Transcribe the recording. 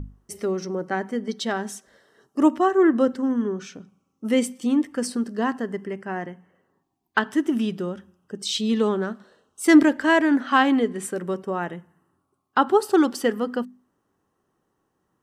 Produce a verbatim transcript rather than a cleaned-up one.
Peste o jumătate de ceas, groparul bătu în ușă, vestind că sunt gata de plecare. Atât Vidor cât și Ilona se îmbrăcară în haine de sărbătoare. Apostol observă că